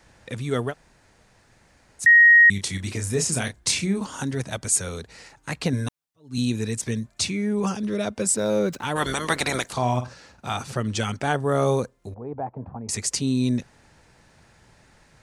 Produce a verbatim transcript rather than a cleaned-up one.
If you are YouTube, because this is our two hundredth episode, I cannot believe that it's been two hundred episodes. I remember getting the call uh, from Jon Favreau way back in twenty sixteen.